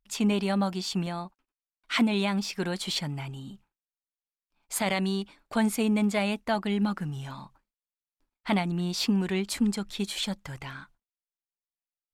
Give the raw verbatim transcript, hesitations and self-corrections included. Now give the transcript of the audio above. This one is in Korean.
지내려 먹이시며 하늘 양식으로 주셨나니 사람이 권세 있는 자의 떡을 먹으며 하나님이 식물을 충족히 주셨도다.